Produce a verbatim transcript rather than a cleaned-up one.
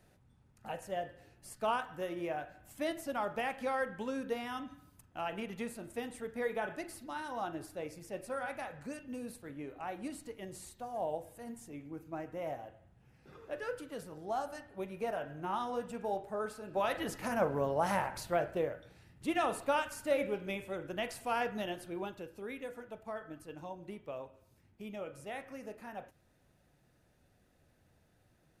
I said, Scott, the uh, fence in our backyard blew down. Uh, I need to do some fence repair. He got a big smile on his face. He said, sir, I got good news for you. I used to install fencing with my dad. Now, don't you just love it when you get a knowledgeable person? Boy, I just kind of relaxed right there. Do you know, Scott stayed with me for the next five minutes. We went to three different departments in Home Depot. He knew exactly the kind of